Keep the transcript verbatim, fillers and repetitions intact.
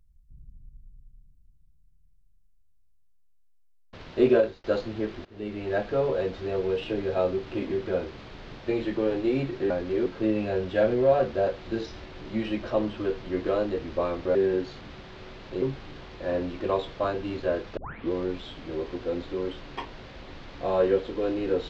Hey guys, Dustin here from Canadian Echo, and today I'm going to show you how to lubricate your gun. Things you're going to need is a new cleaning and jamming rod. That this usually comes with your gun if you buy them brand new, and you can also find these at gun stores, your local gun stores. Uh, you're also going to need a